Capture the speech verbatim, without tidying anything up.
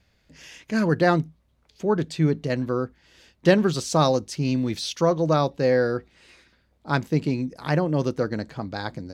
God, we're down four to two at Denver. Denver's a solid team. We've struggled out there. I'm thinking, I don't know that they're going to come back in